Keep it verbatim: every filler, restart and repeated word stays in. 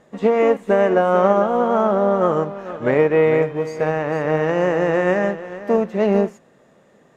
मुझे सलाम मेरे हुसैन तुझे